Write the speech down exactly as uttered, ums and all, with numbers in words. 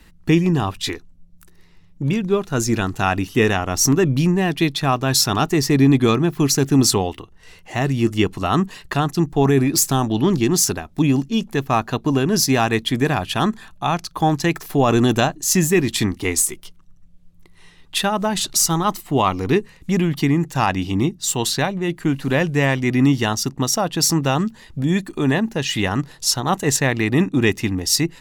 Pelin Avcı. bir dört Haziran tarihleri arasında binlerce çağdaş sanat eserini görme fırsatımız oldu. Her yıl yapılan Contemporary İstanbul'un yanı sıra bu yıl ilk defa kapılarını ziyaretçilere açan Art Contact fuarını da sizler için gezdik. Çağdaş sanat fuarları bir ülkenin tarihini, sosyal ve kültürel değerlerini yansıtması açısından büyük önem taşıyan sanat eserlerinin üretilmesi